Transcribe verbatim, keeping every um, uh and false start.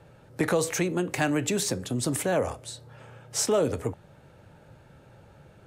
because treatment can reduce symptoms and flare-ups, slow the progression.